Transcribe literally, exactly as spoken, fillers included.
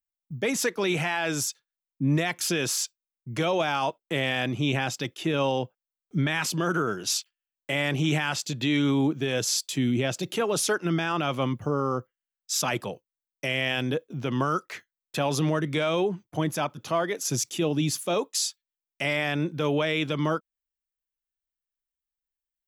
basically has Nexus go out and he has to kill mass murderers. And he has to do this to, he has to kill a certain amount of them per cycle. And the Merc tells him where to go, points out the target, says, kill these folks. And the way the Merc